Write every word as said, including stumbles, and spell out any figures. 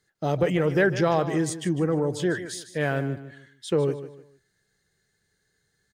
Uh, but, you know, their job is to win a World Series. And so